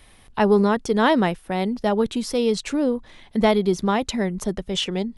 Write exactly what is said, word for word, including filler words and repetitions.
"I will not deny, my friend, that what you say is true, and that it is my turn," said the fisherman.